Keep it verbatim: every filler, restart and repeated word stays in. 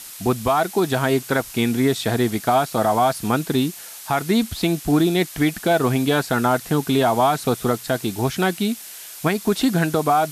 बुधवार को जहां एक तरफ केंद्रीय शहरी विकास और आवास मंत्री हरदीप सिंह पुरी ने ट्वीट कर रोहिंग्या शरणार्थियों के लिए आवास और सुरक्षा की घोषणा की, वहीं कुछ ही घंटों बाद